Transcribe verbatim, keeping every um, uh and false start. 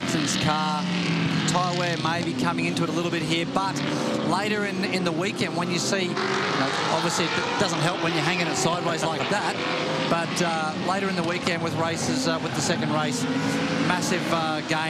Car tyre wear maybe coming into it a little bit here, but later in in the weekend when you see, you know, obviously it doesn't help when you're hanging it sideways like that, but uh, later in the weekend with races, uh, with the second race, massive uh, gain.